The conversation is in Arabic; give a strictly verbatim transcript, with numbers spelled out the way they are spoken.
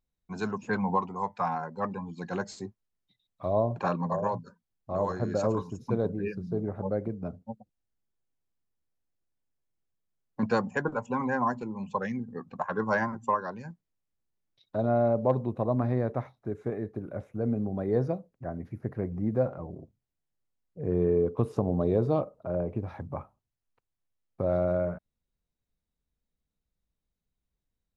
نزل له فيلم برضه اللي هو بتاع جاردن اوف ذا جالاكسي، اه بتاع المجرات ده، اللي اه هو بحب قوي يسافر وسطهم السلسله دي، السلسله دي بحبها جدا. انت بتحب الافلام اللي هي نوعيه المصارعين، بتبقى حاببها يعني تتفرج عليها؟ انا برضو طالما هي تحت فئه الافلام المميزه، يعني في فكره جديده او آه، قصه مميزه، آه، اكيد احبها. ف